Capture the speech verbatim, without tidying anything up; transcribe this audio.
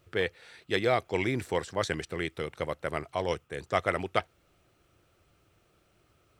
ja Jaakko Lindfors Vasemmistoliitto, jotka ovat tämän aloitteen takana. Mutta